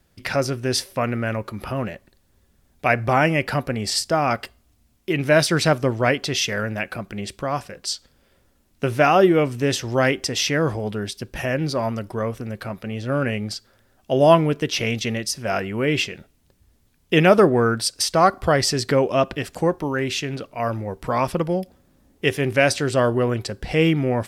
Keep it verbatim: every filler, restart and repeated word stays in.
because of this fundamental component. By buying a company's stock, investors have the right to share in that company's profits. The value of this right to shareholders depends on the growth in the company's earnings, along with the change in its valuation. In other words, stock prices go up if corporations are more profitable, if investors are willing to pay more